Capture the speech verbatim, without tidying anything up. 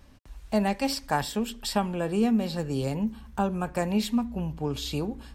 En aquests casos semblaria més adient el mecanisme compulsiu